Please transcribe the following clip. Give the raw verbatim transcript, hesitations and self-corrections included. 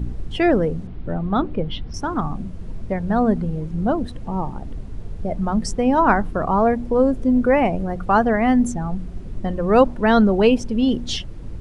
Surely, for a monkish song, their melody is most odd. Yet monks they are, for all are clothed in grey, like Father Anselm, and a rope round the waist of each.